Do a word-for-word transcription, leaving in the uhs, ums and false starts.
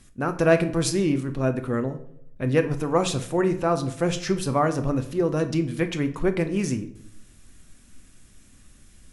"Not that I can perceive," replied the colonel. "And yet with the rush of forty thousand fresh troops of ours upon the field I deemed victory quick and easy."